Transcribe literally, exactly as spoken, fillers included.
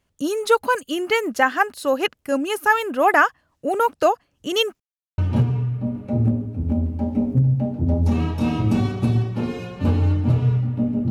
ᱤᱧ ᱡᱚᱠᱷᱚᱱ ᱤᱧᱨᱮᱱ ᱡᱟᱦᱟᱱ ᱥᱚᱦᱮᱫ ᱠᱟᱹᱢᱤᱭᱟᱹ ᱥᱟᱶᱤᱧ ᱨᱚᱲᱟ ᱩᱱ ᱚᱠᱛᱚ ᱤᱧᱤᱧ